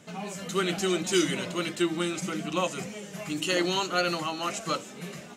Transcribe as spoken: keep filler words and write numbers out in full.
twenty-two and two, you know, twenty-two wins, twenty-two losses. In K one, I don't know how much, but